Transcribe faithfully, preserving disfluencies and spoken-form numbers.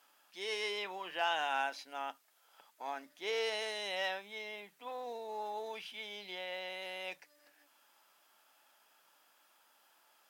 qui ужасно, он кевит тушилек.